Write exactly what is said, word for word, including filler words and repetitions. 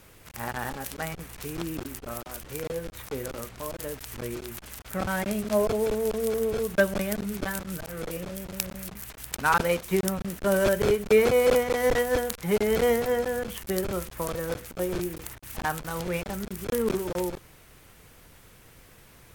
Atlantis, our tears fill for the trees, crying, oh, the wind and the rain. Not a tune could it give, tears filled for the trees, and the wind blew